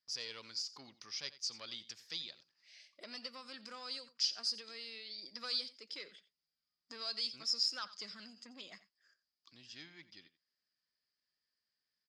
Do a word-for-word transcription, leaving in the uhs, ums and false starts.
säger om en skolprojekt som var lite fel. Ja, men det var väl bra gjort. Alltså det var ju det var jättekul. Det var det gick bara så snabbt, jag hann inte med. Nu ljuger du.